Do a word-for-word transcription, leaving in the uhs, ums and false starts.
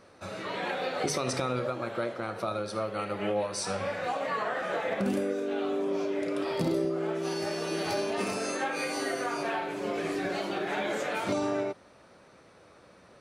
This one's kind of about my great-grandfather as well, going to war, so...